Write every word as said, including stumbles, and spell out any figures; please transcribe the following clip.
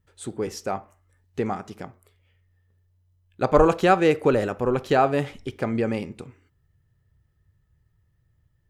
su questa tematica. La parola chiave qual è? La parola chiave è cambiamento.